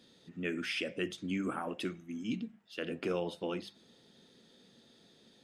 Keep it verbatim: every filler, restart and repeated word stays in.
"No shepherd knew how to read," said a girl's voice.